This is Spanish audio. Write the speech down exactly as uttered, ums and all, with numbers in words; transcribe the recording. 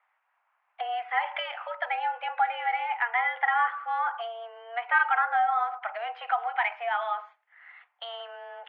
Eh, ¿sabés qué? Justo tenía un tiempo libre acá en el trabajo y me estaba acordando de vos porque vi un chico muy parecido a vos. Y